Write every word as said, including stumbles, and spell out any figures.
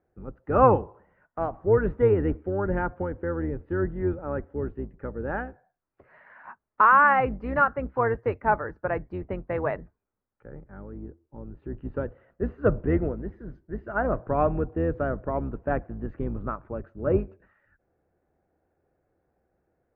Let's go. Uh, Florida State is a four and a half point favorite against Syracuse. I like Florida State to cover that. I do not think Florida State covers, but I do think they win. Okay, Allie on the Syracuse side. This is a big one. This is this. I have a problem with this. I have a problem with the fact that this game was not flexed late.